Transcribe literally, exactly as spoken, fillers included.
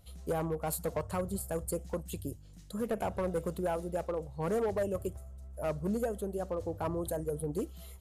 या मो का सहित कथा होची ताऊ चेक करछि कि तो हेटा त आपण देखुथिबे। आ जदी आपण घरे मोबाइल के भूली जाउछंती आपण को काम चल जाउछंती